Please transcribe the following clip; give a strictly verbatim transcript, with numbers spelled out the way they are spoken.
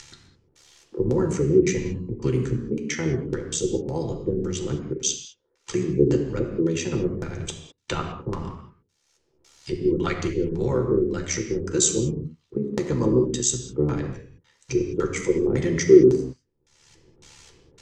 For more information, including complete transcripts of all of Denver's lectures, please visit restoration archives dot com. If you would like to hear more great lectures like this one, please take a moment to subscribe. Just search for Light and Truth